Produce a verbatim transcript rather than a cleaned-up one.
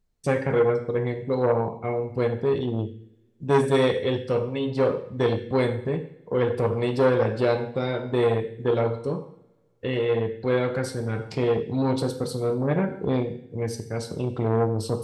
de carreras, por ejemplo, a, a un puente y desde el tornillo del puente o el tornillo de la llanta de- del auto eh, puede ocasionar que muchas personas mueran, en, en este caso, incluidos nosotros.